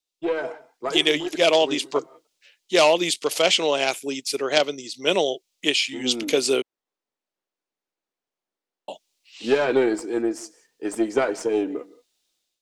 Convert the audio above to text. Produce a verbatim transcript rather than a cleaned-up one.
Yeah. Like, you know, you've got all these, pro- yeah, all these professional athletes that are having these mental issues mm. because of. Yeah, no, it's, and it's, it's the exact same